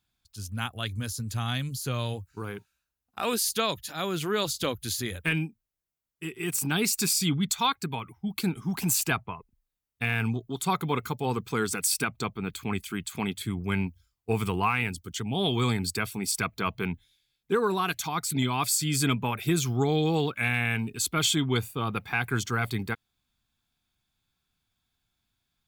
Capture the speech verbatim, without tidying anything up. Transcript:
does not like missing time. So right. I was stoked. I was real stoked to see it. And it's nice to see. We talked about who can who can step up. And we'll, we'll talk about a couple other players that stepped up in the twenty-three twenty-two win over the Lions. But Jamal Williams definitely stepped up. And there were a lot of talks in the offseason about his role, and especially with uh, the Packers drafting De-